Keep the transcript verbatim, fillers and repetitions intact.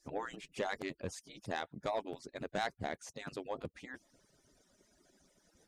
An orange jacket, a ski cap, goggles, and a backpack stands on what appears